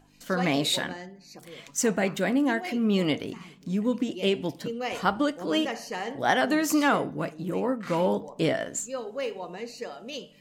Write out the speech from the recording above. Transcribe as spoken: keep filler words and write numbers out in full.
Information. So by joining our community, you will be able to publicly let others know what your goal is.